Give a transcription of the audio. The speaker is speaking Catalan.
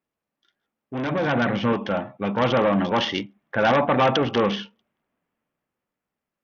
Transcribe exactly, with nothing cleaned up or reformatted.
Una vegada resolta la cosa del negoci, quedava parlar a tots dos.